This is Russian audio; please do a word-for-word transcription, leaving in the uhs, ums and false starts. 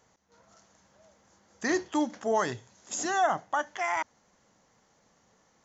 ты тупой все пока